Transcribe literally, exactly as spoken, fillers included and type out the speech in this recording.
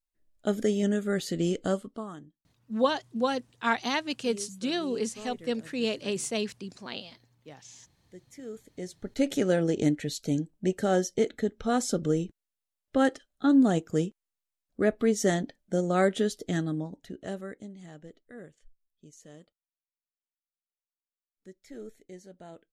of the University of Bonn. What what our advocates do is help them create a safety plan. Yes. The tooth is particularly interesting because it could possibly, but unlikely, represent the largest animal to ever inhabit Earth, he said. The tooth is about